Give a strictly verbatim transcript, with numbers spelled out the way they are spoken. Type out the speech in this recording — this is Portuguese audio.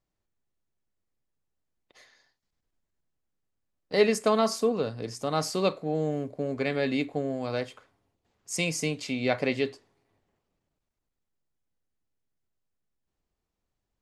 Eles estão na Sula. Eles estão na Sula com, com o Grêmio ali, com o Atlético. Sim, sim, te acredito.